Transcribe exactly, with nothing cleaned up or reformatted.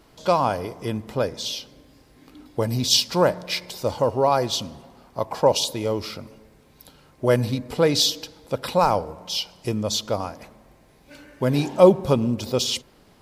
sky in place when he stretched the horizon across the ocean, when he placed the clouds in the sky, when he opened the